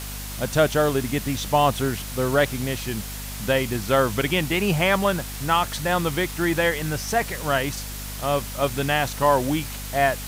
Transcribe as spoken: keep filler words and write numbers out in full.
a touch early to get these sponsors the recognition they deserve. But again, Denny Hamlin knocks down the victory there in the second race of, of the NASCAR week at